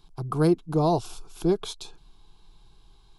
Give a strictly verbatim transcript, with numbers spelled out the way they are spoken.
A great gulf fixed.